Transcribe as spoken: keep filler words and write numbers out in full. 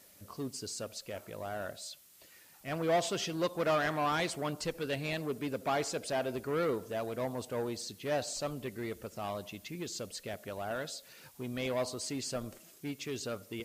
includes the subscapularis. And we also should look with our M R Is. One tip of the hand would be the biceps out of the groove. That would almost always suggest some degree of pathology to your subscapularis. We may also see some features of the